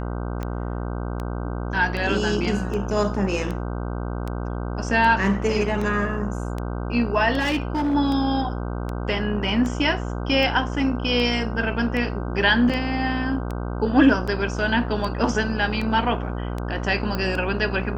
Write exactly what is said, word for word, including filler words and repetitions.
Ah, claro, y, también. Y, y todo está bien. O sea, antes eh, era más... Igual hay como tendencias que hacen que de repente grandes cúmulos de personas como que usen la misma ropa, ¿cachai? Como que de repente, por ejemplo,